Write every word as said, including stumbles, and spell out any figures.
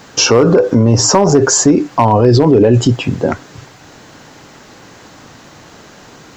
chaude, mais sans excès en raison de l'altitude.